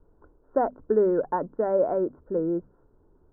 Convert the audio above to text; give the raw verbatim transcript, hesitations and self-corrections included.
Set blue at J H, please.